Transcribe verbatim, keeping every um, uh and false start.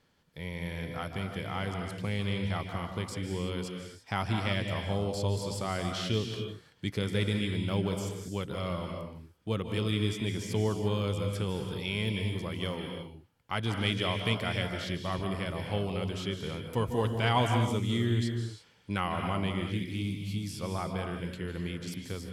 And I think that Eisenman's planning, how complex he was, how he had the whole Soul Society shook because they didn't even know what's, what um, what ability this nigga's sword was until the end. And he was like, yo, I just made y'all think I had this shit, but I really had a whole nother shit that, for, for thousands of years. Nah, my nigga, he, he he's a lot better than Kira to me just because